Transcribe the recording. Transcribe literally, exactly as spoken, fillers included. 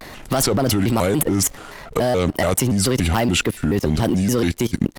Was wir aber natürlich meinen ist, äh, er hat sich nie so richtig heimisch gefühlt und hat nie so richtig